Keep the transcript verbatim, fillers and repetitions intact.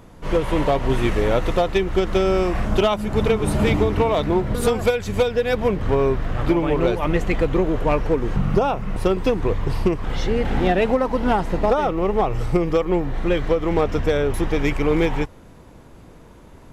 Că sunt abuzive, atâta timp cât uh, traficul trebuie să fie controlat, nu? Sunt fel și fel de nebuni pe drumurile astea. Amestecă drogul cu alcoolul. Da, se întâmplă. Și e în regulă cu dumneavoastră, toate? Da, normal, doar nu plec pe drum atâtea sute de kilometri.